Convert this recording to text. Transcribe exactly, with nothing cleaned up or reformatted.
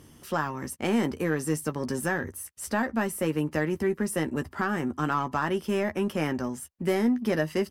flowers, and irresistible desserts. Start by saving thirty-three percent with Prime on all body care and candles. Then get a fifty